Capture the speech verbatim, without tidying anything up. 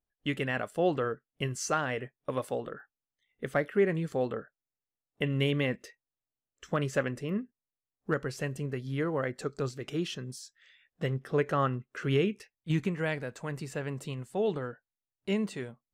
you can add a folder inside of a folder. If I create a new folder and name it twenty seventeen, representing the year where I took those vacations, then click on Create, you can drag that twenty seventeen folder into